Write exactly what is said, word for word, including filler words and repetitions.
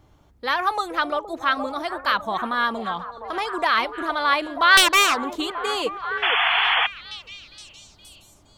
แล้วถ้ามึงทำรถกูพังมึงต้องให้กูกราบขอขมามึงเหรอถ้าไม่ให้กูด่าให้กูทำอะไรมึงบ้าเปล่ามึงคิดดิ